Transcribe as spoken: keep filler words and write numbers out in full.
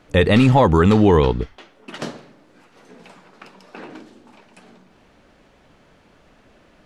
at any harbor in the world.